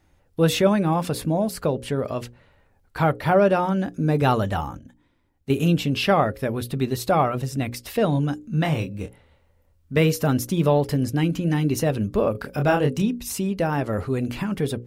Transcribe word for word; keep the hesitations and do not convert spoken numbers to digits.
was showing off a small sculpture of Carcharodon Megalodon, the ancient shark that was to be the star of his next film, Meg, based on Steve Alten's nineteen ninety-seven book about a deep-sea diver who encounters a